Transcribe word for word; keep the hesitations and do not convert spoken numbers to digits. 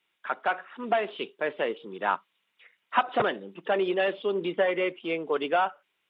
각각 한 발씩 발사했습니다. 합참은 북한이 이날 쏜 미사일의 비행거리가